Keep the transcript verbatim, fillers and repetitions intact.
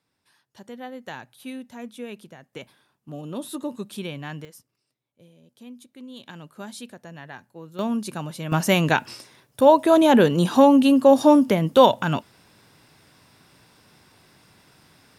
建てられた旧台中駅だってものすごく綺麗なんです。えー、建築にあの詳しい方ならご存知かもしれませんが、東京にある日本銀行本店とあの